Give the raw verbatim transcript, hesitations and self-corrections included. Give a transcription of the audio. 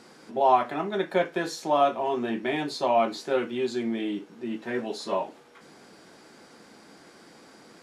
block, and I'm going to cut this slot on the bandsaw instead of using the, the table saw.